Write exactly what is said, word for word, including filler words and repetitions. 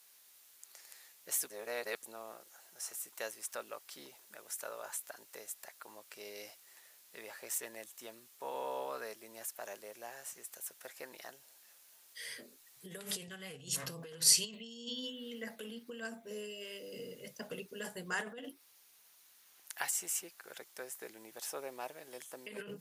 Es breve, no, no sé si te has visto Loki, me ha gustado bastante, está como que de viajes en el tiempo, de líneas paralelas, y está súper genial. Loki no la he visto, pero sí vi las películas de estas películas de Marvel. Ah, sí, sí, correcto, es del universo de Marvel, él también. El,